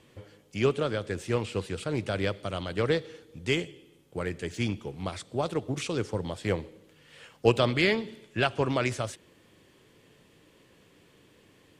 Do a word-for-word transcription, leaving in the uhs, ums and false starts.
y otra de atención sociosanitaria para mayores de cuarenta y cinco, más cuatro cursos de formación. O también la formalización